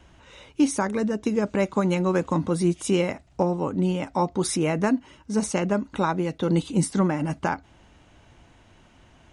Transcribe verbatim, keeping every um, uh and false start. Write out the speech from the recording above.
i sagledati ga preko njegove kompozicije Ovo nije opus jedan za sedam klavijaturnih instrumenata.